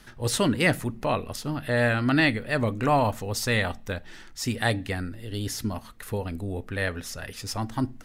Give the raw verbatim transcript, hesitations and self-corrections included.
Og sånn er fotball, altså. Eh, men jeg, jeg var glad for å se at eh, si Eggen Rismark får en god opplevelse, ikke sant? Han,